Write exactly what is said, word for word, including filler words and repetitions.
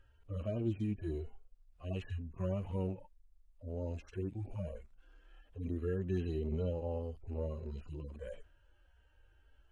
But how would you do? I should drive home along straight and quiet, and be very busy and know all tomorrow was a little day.